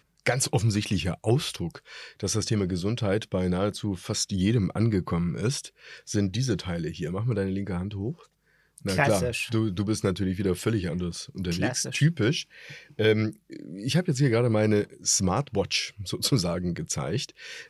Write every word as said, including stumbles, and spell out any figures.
ganz offensichtlicher Ausdruck, dass das Thema Gesundheit bei nahezu fast jedem angekommen ist, sind diese Teile hier. Mach mal deine linke Hand hoch. Na Klassisch. Klar, du, du bist natürlich wieder völlig anders unterwegs. Klassisch. Typisch. Ähm, ich habe jetzt hier gerade meine Smartwatch sozusagen gezeigt.